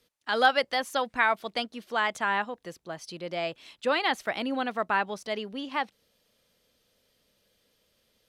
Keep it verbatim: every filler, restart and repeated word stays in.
I love it. That's so powerful. Thank you, Fly Tie. I hope this blessed you today. Join us for any one of our Bible study. We have